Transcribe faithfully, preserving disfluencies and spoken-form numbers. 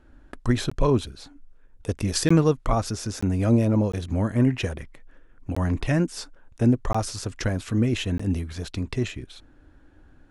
presupposes that the assimilative processes in the young animal is more energetic, more intense than the process of transformation in the existing tissues.